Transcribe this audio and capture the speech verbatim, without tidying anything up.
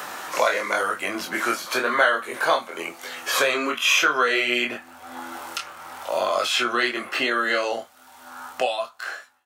by Americans because it's an American company. Same with Charade, uh, Charade Imperial, Buck.